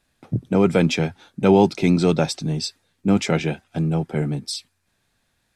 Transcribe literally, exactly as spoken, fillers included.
No adventure, no old kings or destinies, no treasure and no pyramids.